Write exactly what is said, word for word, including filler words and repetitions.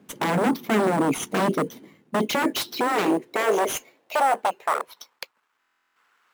are not formally stated, the church turing thesis cannot be proved.